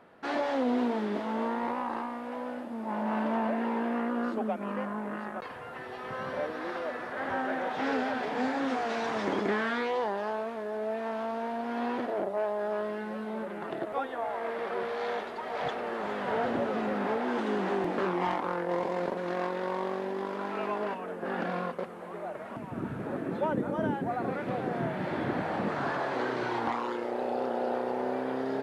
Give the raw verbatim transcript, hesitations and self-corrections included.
소감이네.